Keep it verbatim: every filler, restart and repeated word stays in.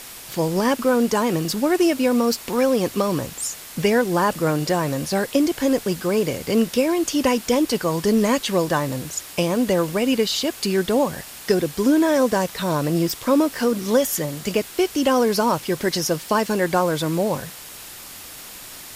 For lab-grown diamonds worthy of your most brilliant moments. Their lab-grown diamonds are independently graded and guaranteed identical to natural diamonds, and they're ready to ship to your door. Go to Blue Nile dot com and use promo code LISTEN to get fifty dollars off your purchase of five hundred dollars or more.